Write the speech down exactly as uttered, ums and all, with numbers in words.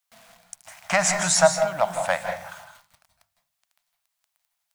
Qu'est-ce que ça peut leur faire?